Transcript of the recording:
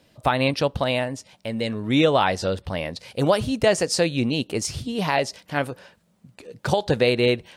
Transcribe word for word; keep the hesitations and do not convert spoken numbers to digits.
financial plans and then realize those plans. And what he does that's so unique is he has kind of cultivated